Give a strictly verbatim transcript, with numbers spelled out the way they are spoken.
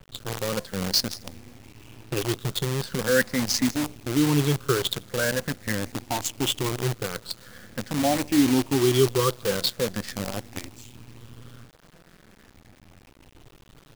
We're monitoring the system. As we continue through hurricane season, everyone is encouraged to plan and prepare for possible storm impacts and to monitor your local radio broadcast for additional updates.